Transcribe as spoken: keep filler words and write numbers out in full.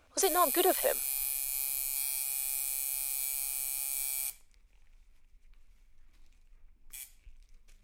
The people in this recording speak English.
Was it not good of him?